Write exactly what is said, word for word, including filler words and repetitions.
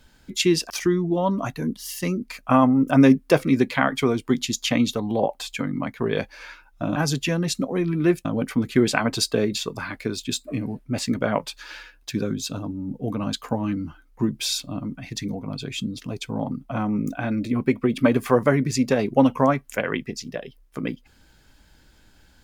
breaches through one, I don't think. Um, and they definitely, the character of those breaches changed a lot during my career. Uh, as a journalist, not really lived. I went from the curious amateur stage, sort of the hackers just you know messing about, to those um, organised crime groups um, hitting organisations later on. Um, and you know, a big breach made it for a very busy day. WannaCry, very busy day for me.